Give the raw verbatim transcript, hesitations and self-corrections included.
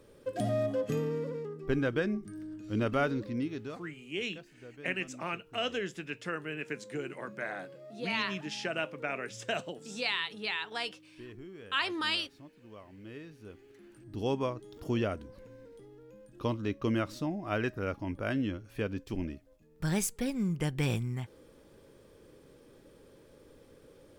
create, and it's on others to determine if it's good or bad. Yeah. We need to shut up about ourselves. Yeah, yeah. Like, I might... Quand les commerçants allaient à la campagne faire des tournées. Brespen da ben.